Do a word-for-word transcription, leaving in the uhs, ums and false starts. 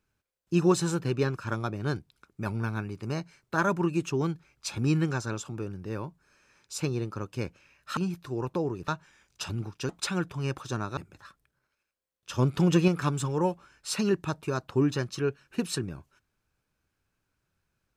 이곳에서 데뷔한 가랑가맨은 명랑한 리듬에 따라 부르기 좋은 재미있는 가사를 선보였는데요. 생일은 그렇게 한 히트곡으로 떠오르기다 전국적 합창을 통해 퍼져나가게 됩니다. 전통적인 감성으로 생일 파티와 돌잔치를 휩쓸며